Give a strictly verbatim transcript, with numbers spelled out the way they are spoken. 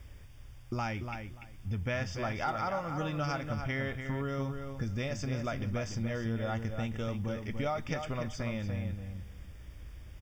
like like the best. Like I, I don't really know how to compare it for real, because dancing is like the best scenario that I could think of. But if y'all catch what I'm saying, then